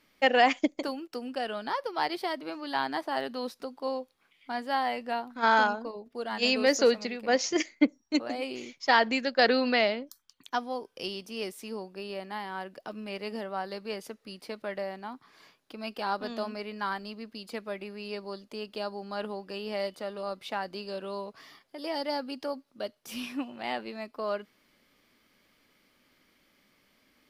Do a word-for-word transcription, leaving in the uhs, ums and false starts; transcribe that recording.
कर रहा है। तुम तुम करो ना, तुम्हारी शादी में बुलाना सारे दोस्तों को, मजा आएगा। हाँ, तुमको पुराने यही मैं दोस्तों से सोच रही हूँ मिलके। बस। वही। शादी तो करूँ मैं। अब वो एज ही ऐसी हो गई है ना यार, अब मेरे घर वाले भी ऐसे पीछे पड़े हैं ना कि मैं क्या बताऊँ। हम्म। मेरी नानी भी पीछे पड़ी हुई है, बोलती है कि अब उम्र हो गई है, चलो अब शादी करो। अरे अरे अभी तो बच्ची हूँ मैं, अभी मेरे को और